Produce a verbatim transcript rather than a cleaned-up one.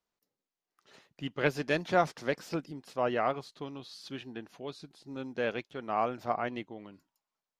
Die Präsidentschaft wechselt im Zwei-Jahres-Turnus zwischen den Vorsitzenden der regionalen Vereinigungen.